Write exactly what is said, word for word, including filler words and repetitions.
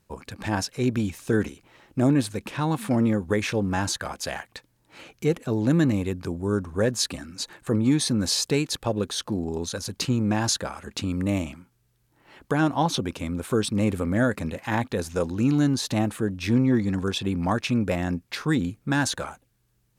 to pass A B thirty, known as the California Racial Mascots Act. It eliminated the word Redskins from use in the state's public schools as a team mascot or team name. Brown also became the first Native American to act as the Leland Stanford Junior University Marching Band Tree mascot.